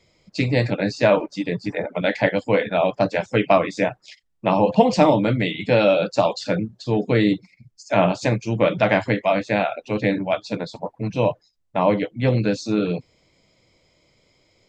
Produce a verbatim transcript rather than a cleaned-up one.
今天可能下午几点几点我们来开个会，然后大家汇报一下。然后通常我们每一个早晨都会呃向主管大概汇报一下昨天完成了什么工作，然后有用的是